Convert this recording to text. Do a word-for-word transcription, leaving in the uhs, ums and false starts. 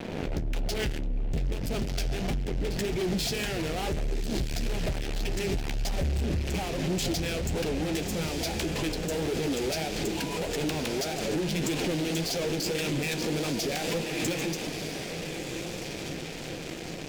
Nigga, we sharing it. I like it too. You don't buy your shit, nigga. I buy it too. Tired of Gucci now for the winter time. Got this bitch colder in the lab. Fucking on the lab. Gucci bitch come in and show to say I'm handsome and I'm dapper.